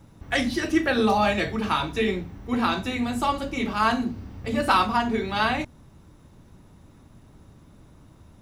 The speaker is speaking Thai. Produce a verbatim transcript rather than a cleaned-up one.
ไอ้เชี่ยที่เป็นรอยเนี่ยกูถามจริงกูถามจริงมันซ่อมสักกี่พันไอ้เชี่ยสามพันถึงไหม